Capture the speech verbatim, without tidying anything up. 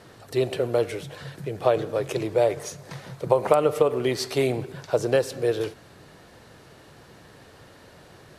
of the interim measures being piloted by Killybegs. The Buncrana Flood Relief Scheme has an estimated